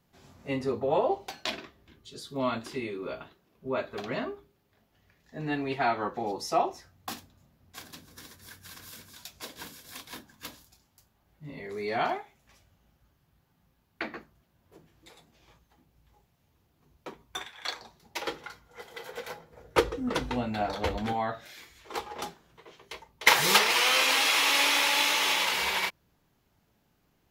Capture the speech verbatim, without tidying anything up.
into a bowl. Just want to uh, wet the rim. And then we have our bowl of salt. Here we are. Blend that a little more.